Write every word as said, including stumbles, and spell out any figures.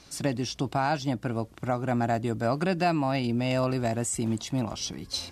središtu pažnje prvog programa Radio Beograda. Moje ime je Olivera Simić-Milošević.